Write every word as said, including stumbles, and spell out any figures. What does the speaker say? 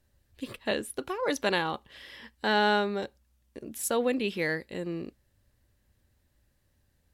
because the power's been out. Um, it's so windy here, and